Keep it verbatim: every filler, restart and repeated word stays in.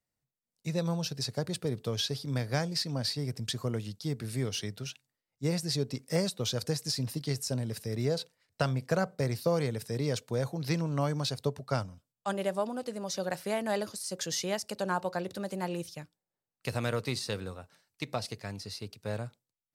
Είδαμε όμως ότι σε κάποιες περιπτώσεις έχει μεγάλη σημασία για την ψυχολογική επιβίωσή τους η αίσθηση ότι έστω σε αυτές τις συνθήκες της ανελευθερίας, τα μικρά περιθώρια ελευθερίας που έχουν δίνουν νόημα σε αυτό που κάνουν. Ονειρευόμουν ότι η δημοσιογραφία είναι ο έλεγχος της εξουσίας και το να αποκαλύπτουμε την αλήθεια. Και θα με ρωτήσεις εύλογα, τι πας και κάνεις εσύ εκεί πέρα?